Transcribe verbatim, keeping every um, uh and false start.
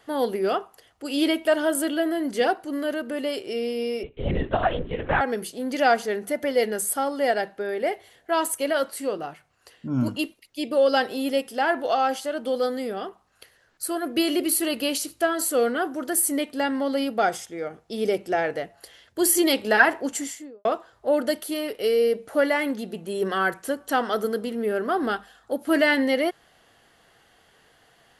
Ne oluyor? Bu iyilekler hazırlanınca bunları böyle e, henüz daha incir vermemiş incir ağaçlarının tepelerine sallayarak böyle rastgele atıyorlar. Bu Hmm. ip gibi olan iyilekler bu ağaçlara dolanıyor. Sonra belli bir süre geçtikten sonra burada sineklenme olayı başlıyor iyileklerde. Bu sinekler uçuşuyor. Oradaki e, polen gibi diyeyim artık tam adını bilmiyorum ama o polenleri